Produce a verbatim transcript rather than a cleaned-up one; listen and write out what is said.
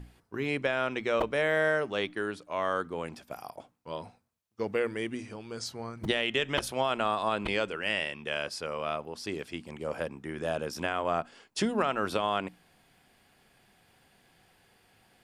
Rebound to Gobert. Lakers are going to foul. Well, Gobert, maybe he'll miss one. Yeah, he did miss one uh, on the other end. Uh, so uh, we'll see if he can go ahead and do that. As now uh, two runners on.